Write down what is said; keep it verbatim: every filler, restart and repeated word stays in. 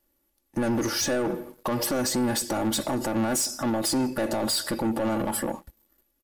L'androceu consta de cinc estams alternats amb els cinc pètals que componen la flor.